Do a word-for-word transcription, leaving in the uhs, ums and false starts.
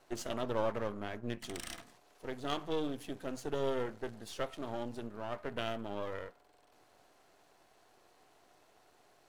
is another order of magnitude. For example, if you consider the destruction of homes in Rotterdam or